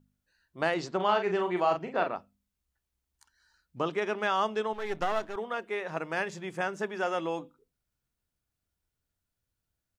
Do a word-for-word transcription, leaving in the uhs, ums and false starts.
मैं इज्तिमा के दिनों की बात नहीं कर रहा, बल्कि अगर मैं आम दिनों में ये दावा करूं ना कि हरमैन शरीफैन से भी ज्यादा लोग